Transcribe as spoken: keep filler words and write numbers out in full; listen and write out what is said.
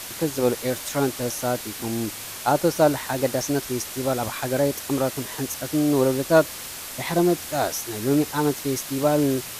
كزبل إيرتران تساتيكم أتو صالح قداسنة فيستيفال أبو حجريت أمرات حنسة ولولتات إحرمت كاس نجومي عمد فيستيفال